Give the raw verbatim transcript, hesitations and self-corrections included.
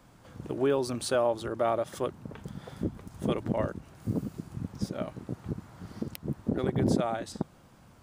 The wheels themselves are about a foot foot apart, so really good size.